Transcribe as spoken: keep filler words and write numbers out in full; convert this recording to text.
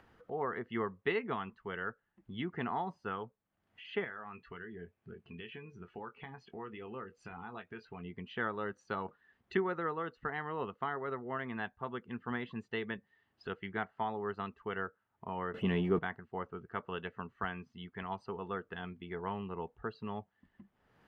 Or if you're big on Twitter, you can also share on Twitter your the conditions, the forecast, or the alerts. Uh, I like this one. You can share alerts. So two weather alerts for Amarillo, the fire weather warning, and that public information statement. So if you've got followers on Twitter, or if you know you go back and forth with a couple of different friends, you can also alert them via your own little personal